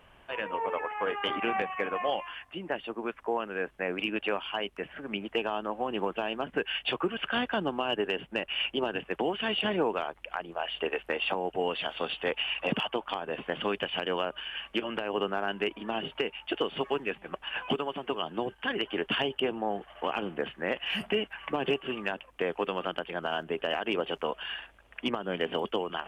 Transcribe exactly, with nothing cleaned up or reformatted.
サイレンの音が聞こえているんですけれども、神代植物公園のですね入り口を入ってすぐ右手側の方にございます植物会館の前でですね、今ですね防災車両がありましてですね、消防車、そしてえパトカーですね、そういった車両がよんだいほど並んでいまして、ちょっとそこにですね、ま、子どもさんとかが乗ったりできる体験もあるんですね。で、まあ、列になって子どもさんたちが並んでいたり、あるいはちょっと今のようにですね音を鳴